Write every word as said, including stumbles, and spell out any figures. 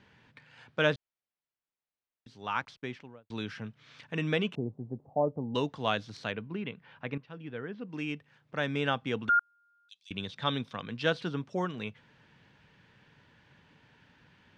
But as lack spatial resolution, and in many cases, it's hard to localize the site of bleeding. I can tell you there is a bleed, but I may not be able to tell where the bleeding is coming from. And just as importantly,